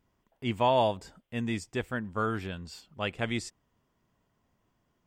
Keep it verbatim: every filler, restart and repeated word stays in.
evolved in these different versions? Like, have you